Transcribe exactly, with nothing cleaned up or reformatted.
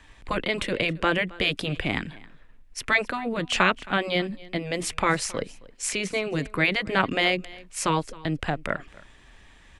Put into a buttered baking pan. Sprinkle with chopped onion and minced parsley, seasoning with grated nutmeg, salt, and pepper.